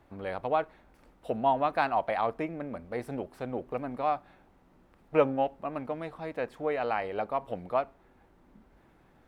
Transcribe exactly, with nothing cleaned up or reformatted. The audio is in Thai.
เลยครับเพราะว่าผมมองว่าการออกไปเอาท์ติ้งมันเหมือนไปสนุกสนุกแล้วมันก็เปลืองงบแล้วมันก็ไม่ค่อยจะช่วยอะไรแล้วก็ผมก็